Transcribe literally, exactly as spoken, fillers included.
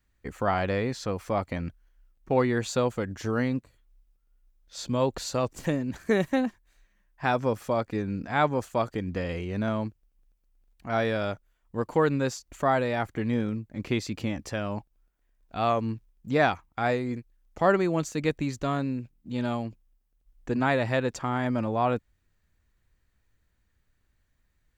Friday, so fucking pour yourself a drink, smoke something, have a fucking, have a fucking day, you know? I, uh, recording this Friday afternoon, in case you can't tell. Um, yeah, I, part of me wants to get these done, you know, the night ahead of time, and a lot of